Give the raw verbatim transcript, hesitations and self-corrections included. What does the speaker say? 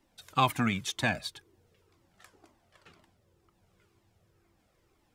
after each test.